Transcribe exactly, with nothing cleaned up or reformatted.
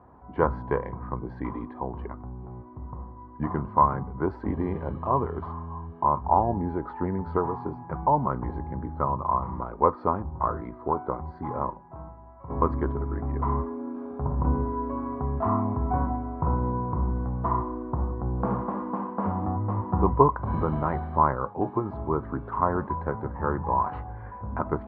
Just Stay from the C D Told You. You can find this C D and others on all music streaming services, and all my music can be found on my website, r e fort dot co. Let's get to the review. The book, The Night Fire, opens with retired Detective Harry Bosch at the